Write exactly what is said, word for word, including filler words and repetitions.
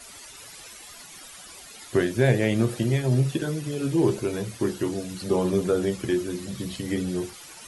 Pois é, e aí no fim é um tirando dinheiro do outro, né? Porque os donos das empresas de tigrinho